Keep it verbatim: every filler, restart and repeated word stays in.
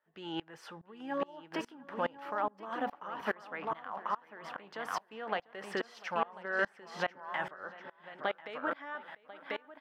be this real sticking point for a lot of authors right now. Authors, they just feel like this is stronger than ever. Like they would have, like they would